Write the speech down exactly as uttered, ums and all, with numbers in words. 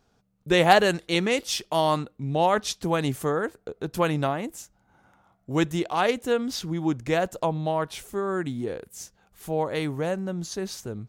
they had an image on March twenty-first, uh, twenty-ninth with the items we would get on March thirtieth for a random system.